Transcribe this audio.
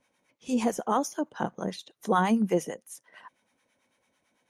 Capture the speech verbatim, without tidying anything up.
He has also published "Flying Visits".